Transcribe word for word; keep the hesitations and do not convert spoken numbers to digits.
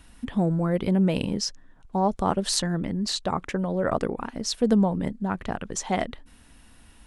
homeward in a maze, all thought of sermons, doctrinal or otherwise, for the moment knocked out of his head.